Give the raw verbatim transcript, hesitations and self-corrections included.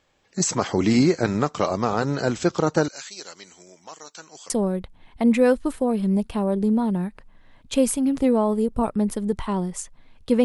اسمحوا لي أن نقرأ معا الفقرة الأخيرة منه مرة أخرى. Sword and drove before him the cowardly monarch, chasing him through all the apartments of the palace,